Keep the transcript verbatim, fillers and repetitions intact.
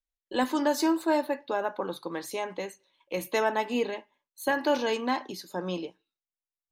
La fundación fue efectuada por los comerciantes Esteban Aguirre, Santos Reina y su familia.